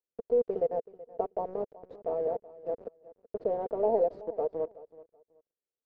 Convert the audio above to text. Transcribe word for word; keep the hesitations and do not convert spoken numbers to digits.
tyypillinen tapa matkustaa ja, ja usein aika lähelle suhtautuvat